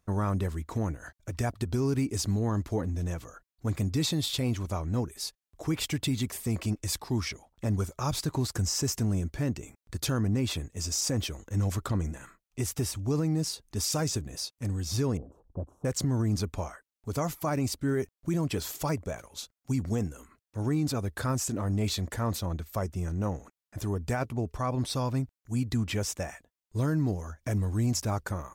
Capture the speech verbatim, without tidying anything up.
around every corner, adaptability is more important than ever. When conditions change without notice, quick strategic thinking is crucial. And with obstacles consistently impending, determination is essential in overcoming them. It's this willingness, decisiveness, and resilience that sets Marines apart. With our fighting spirit, we don't just fight battles, we win them. Marines are the constant our nation counts on to fight the unknown. And through adaptable problem solving, we do just that. Learn more at marines dot com.